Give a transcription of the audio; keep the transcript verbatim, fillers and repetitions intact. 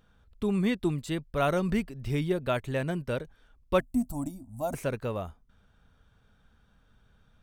तुम्ही तुमचे प्रारंभिक ध्येय गाठल्यानंतर पट्टी थोडी वर सरकवा.